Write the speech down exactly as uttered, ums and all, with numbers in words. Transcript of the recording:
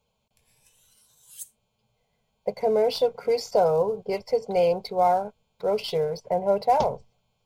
The commercial Crusoe gives his name to our brochures and hotels.